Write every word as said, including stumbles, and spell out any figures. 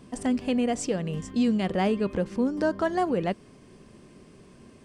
pasan generaciones y un arraigo profundo con la abuela